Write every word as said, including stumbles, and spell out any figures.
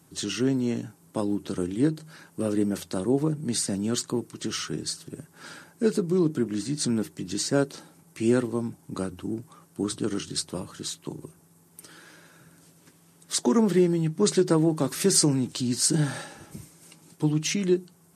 на протяжении полутора лет во время второго миссионерского путешествия. Это было приблизительно в пятьдесят первом году после Рождества Христова. В скором времени, после того, как фессалоникийцы получили